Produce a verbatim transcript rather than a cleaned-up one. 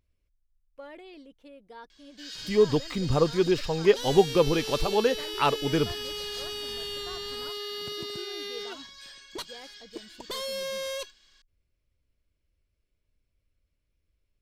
ভারতীয় দক্ষিণ ভারতীয়দের সঙ্গে অবজ্ঞা ভরে কথা বলে আর ওদের